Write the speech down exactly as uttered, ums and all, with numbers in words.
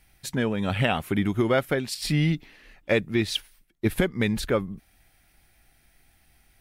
snævringer her, fordi du kan jo i hvert fald sige, at hvis fem mennesker